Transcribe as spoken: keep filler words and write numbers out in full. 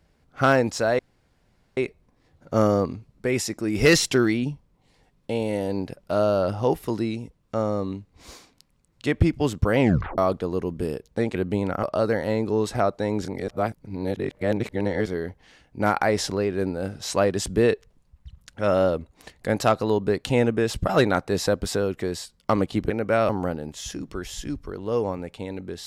hindsight, um, basically history, and uh, hopefully um, get people's brain fogged a little bit, thinking of being other angles, how things are not isolated in the slightest bit. Uh, gonna talk a little bit cannabis, probably not this episode because I'm gonna keep it about. I'm running super, super low on the cannabis